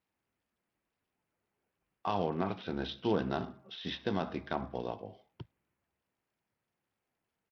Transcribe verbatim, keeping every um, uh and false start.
A onartzen ez duena sistematik kanpo dago.